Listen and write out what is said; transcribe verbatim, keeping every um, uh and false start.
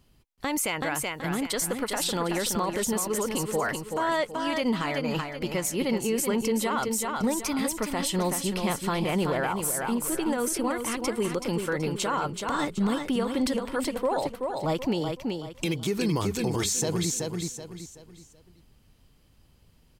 I'm Sandra, I'm Sandra. and I'm just the professional your small business was looking for. But you didn't hire me because you didn't use LinkedIn Jobs. LinkedIn has professionals you can't find anywhere else, including those who aren't actively looking for a new job, but might be open to the perfect role, like me. In a given month, over seventy